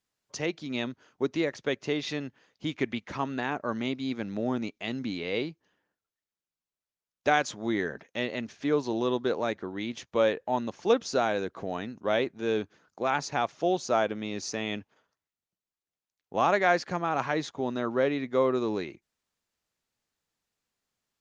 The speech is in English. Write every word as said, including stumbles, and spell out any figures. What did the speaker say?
taking him with the expectation he could become that or maybe even more in the N B A, that's weird and, and feels a little bit like a reach. But on the flip side of the coin, right, the glass half full side of me is saying a lot of guys come out of high school and they're ready to go to the league.